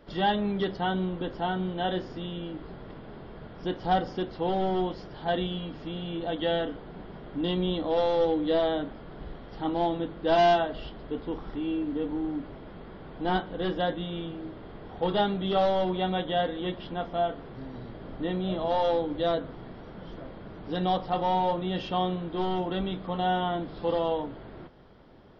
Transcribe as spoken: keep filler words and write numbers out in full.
جنگ تن به تن نرسید، ز ترس توست حریفی اگر نمی آید. تمام دشت به تو خیره بود نعره زدی، خودم بیایم اگر یک نفر نمی آید. ز ناتوانیشان دوره می کنند تو را،